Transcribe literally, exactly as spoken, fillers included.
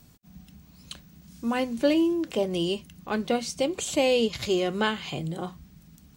Mae'n flin gen i, ond does dim lle i chi yma heno.